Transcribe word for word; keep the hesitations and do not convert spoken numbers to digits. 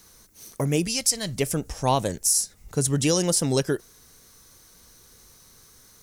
Or maybe it's in a different province, because we're dealing with some liquor...